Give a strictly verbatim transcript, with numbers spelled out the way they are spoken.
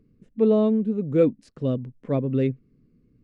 Belong to the Goats Club, probably.